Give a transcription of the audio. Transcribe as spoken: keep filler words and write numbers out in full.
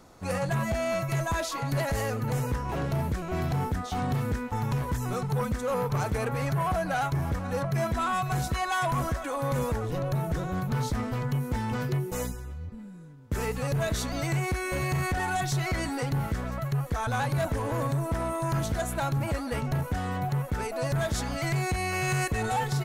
ገላዬ ገላሽ እንደምን በቆንጆ ባገር ቢሞላ ልቤማ መች ሌላ ወዶ በድረሽ ድረሽልኝ ካላየሁሽ ደስታም የለኝ በድረሽ